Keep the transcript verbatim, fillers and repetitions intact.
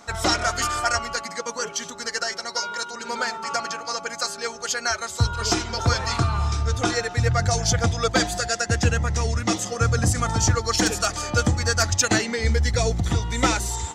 Arami da gitke baguerci tu che dai tano concretuli momenti da mi vada per i tassi le ugo scenare sotto scimmo quindi togliere bile pakausha kadule pepsta gada gajere pakauri matskhore beli simarte shiro gorshetsda da tu bide dakchana ime ime diga uptkildi mas